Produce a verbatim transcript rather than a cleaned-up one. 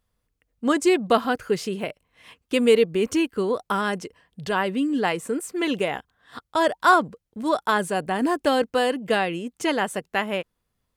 مجھے بہت خوشی ہے کہ میرے بیٹے کو آج ڈرائیونگ لائسنس مل گیا اور اب وہ آزادانہ طور پر گاڑی چلا سکتا ہے۔